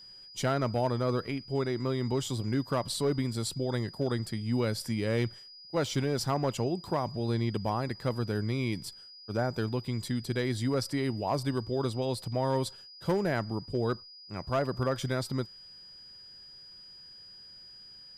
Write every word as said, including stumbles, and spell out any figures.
China bought another eight point eight million bushels of new crop soybeans this morning, according to U S D A. The question is, how much old crop will they need to buy to cover their needs? For that, they're looking to today's U S D A WASDE report as well as tomorrow's CONAB report. Now, private production estimates